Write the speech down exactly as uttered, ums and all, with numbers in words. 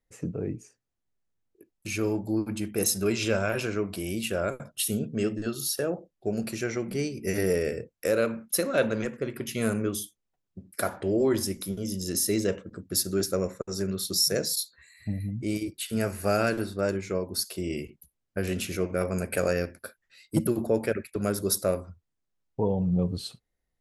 P S dois. Jogo de P S dois já, já joguei, já. Sim, meu Deus do céu, como que já joguei? É, era, sei lá, na minha época ali que eu tinha meus catorze, quinze, dezesseis, época que o P S dois estava fazendo sucesso, Uhum. e tinha vários, vários jogos que a gente jogava naquela época. E tu, qual que era o que tu mais gostava? Pô, meus